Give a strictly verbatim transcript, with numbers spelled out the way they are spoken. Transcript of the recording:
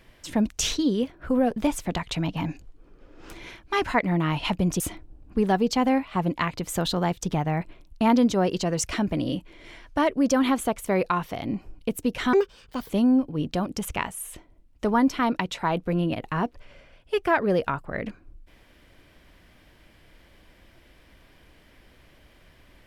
It's from T, who wrote this for Doctor Megan. My partner and I have been together. We love each other, have an active social life together, and enjoy each other's company, but we don't have sex very often. It's become the thing we don't discuss. The one time I tried bringing it up, it got really awkward.